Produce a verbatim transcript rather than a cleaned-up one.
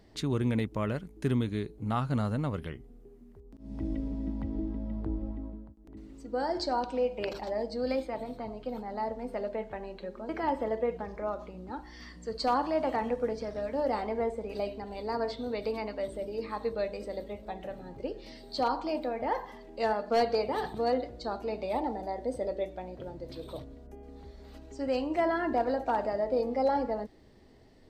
ஒருங்கிணைப்பாளர் திருமிகு நாகநாதன் அவர்கள். வேர்ல்ட் சாக்லேட் டே, அதாவது ஜூலை செவன்த் அன்னைக்கு நம்ம எல்லாருமே செலிப்ரேட் பண்ணிட்டு இருக்கோம். இதுக்காக செலிப்ரேட் பண்ணுறோம் அப்படின்னா, ஸோ சாக்லேட்டை கண்டுபிடிச்சதோட ஒரு அனிவர்சரி, லைக் நம்ம எல்லா வருஷமும் wedding anniversary, happy birthday celebrate பண்ணுற மாதிரி சாக்லேட்டோட பர்த்டே தான் வேர்ல்டு சாக்லேட் டேயாக நம்ம எல்லாருமே செலிப்ரேட் பண்ணிட்டு வந்துட்டுருக்கோம். ஸோ இது எங்கெல்லாம் டெவலப் ஆகுது, அதாவது எங்கெல்லாம் இதை வந்து